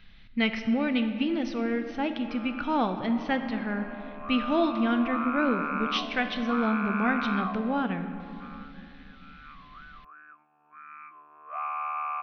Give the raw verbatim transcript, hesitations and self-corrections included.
Next morning Venus ordered Psyche to be called, and said to her, "Behold yonder grove, which stretches along the margin of the water.